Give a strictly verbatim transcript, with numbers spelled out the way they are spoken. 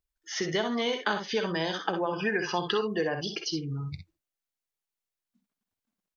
Ces derniers affirmèrent avoir vu le fantôme de la victime.